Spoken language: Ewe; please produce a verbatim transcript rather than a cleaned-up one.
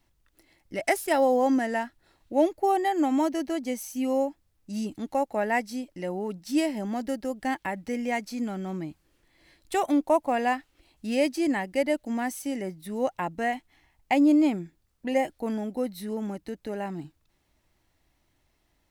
Le esia wɔwɔ me la, wo ŋkuwo nenɔ mɔdodo dzesiwo yi ŋkɔkɔ la dzi le wo dziehe mɔdodo gã adelia dzi nɔnɔ me. Tso ŋkɔkɔ la, yi edzi nàge ɖe Kumasi le duwo abe Enyinim kple Konongo duwo me toto la me.